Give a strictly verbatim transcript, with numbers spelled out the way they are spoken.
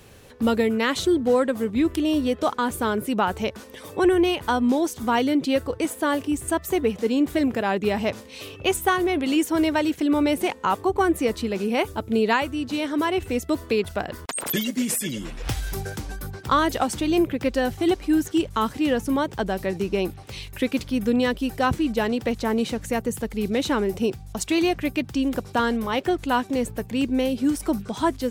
मगर national board of review के लिए ये तो आसान सी बात है। उन्होंने अ मोस्ट वायलेंट ईयर को इस साल की सबसे बेहतरीन फिल्म करार दिया है। इस साल में रिलीज होने वाली फिल्मों में से आपको कौन सी अच्छी लगी है? अपनी राय दीजिए हमारे फेसबुक पेज पर। बीबीसी। आज ऑस्ट्रेलियन क्रिकेटर फिलिप ह्यूज की आखिरी रस्मात अदा कर दी गईं। क्रिकेट की दुनिया की काफी जानी पहचानी शख्सियत इस तकरीब में शामिल थीं। ऑस्ट्रेलिया क्रिकेट टीम कप्तान माइकल क्लार्क ने इस तकरीब में ह्यूज को बहुत